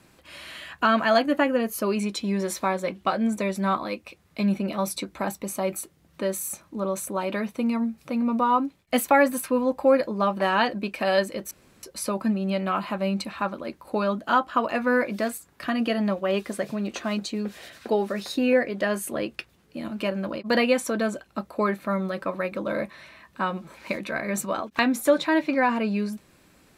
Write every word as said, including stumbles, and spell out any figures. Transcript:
Um, I like the fact that it's so easy to use as far as like buttons. There's not like anything else to press besides this little slider thingam thingamabob. As far as the swivel cord, love that because it's so convenient not having to have it like coiled up. However, it does kind of get in the way because like when you're trying to go over here, it does like, you know, get in the way. But I guess so does a cord from like a regular um, hairdryer as well. I'm still trying to figure out how to use